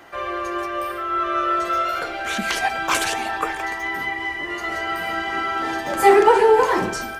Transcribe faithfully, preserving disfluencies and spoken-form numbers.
Completely and utterly incredible. Is everybody all right?